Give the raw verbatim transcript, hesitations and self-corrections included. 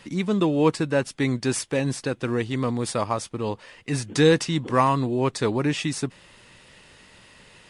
Even the water that's being dispensed at the Rahima Moosa Hospital is dirty brown water. What is she supposed